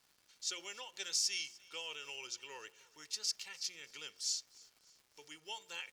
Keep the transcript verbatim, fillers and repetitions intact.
So we're not going to see God in all his glory. We're just catching a glimpse. But we want that